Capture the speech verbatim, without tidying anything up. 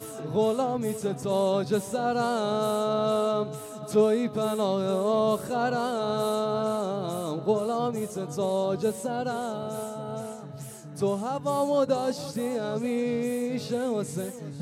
غلامیت تاج سرم، توی پناه آخرم. غلامیت تاج سرم، تو هوامو داشتی همیشه حسین.